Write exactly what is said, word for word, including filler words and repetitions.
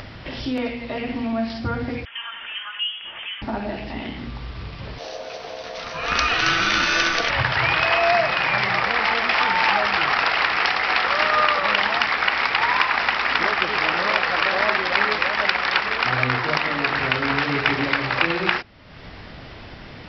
Here, everything was perfect at that time.